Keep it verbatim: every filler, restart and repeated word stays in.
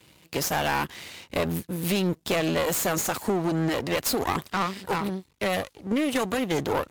så här, eh, vinkel, sensation, du vet så. Ja, ja. Och, eh, nu jobbar vi då